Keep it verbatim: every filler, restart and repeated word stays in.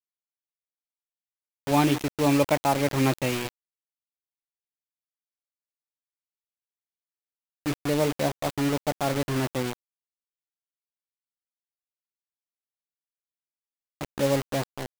One eighty two हम लोग का टारगेट होना चाहिए। इस लेवल के आसपास हम लोग का टारगेट होना चाहिए। इस लेवल के आसपास